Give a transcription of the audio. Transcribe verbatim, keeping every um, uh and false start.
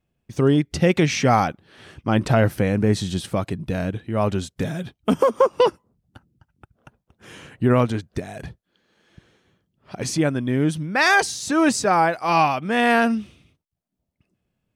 Three, take a shot. My entire fan base is just fucking dead. You're all just dead. You're all just dead. I see on the news, mass suicide. Oh, man.